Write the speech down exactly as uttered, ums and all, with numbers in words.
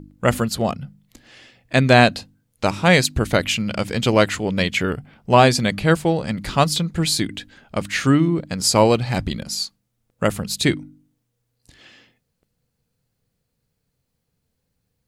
Reference one. And that the highest perfection of intellectual nature lies in a careful and constant pursuit of true and solid happiness. Reference two.